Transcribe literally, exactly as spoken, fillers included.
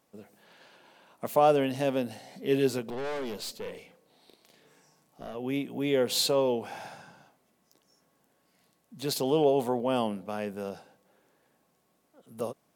Our Father in heaven, it is a glorious day. Uh, we we are so just a little overwhelmed by the the